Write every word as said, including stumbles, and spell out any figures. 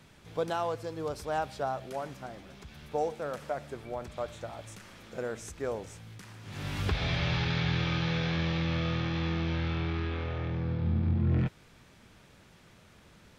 But now it's into a slap shot one-timer. Both are effective one-touch shots that are skills.